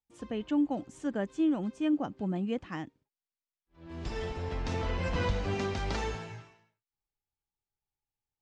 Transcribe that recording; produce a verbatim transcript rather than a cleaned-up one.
此被中共四个金融监管部门约谈。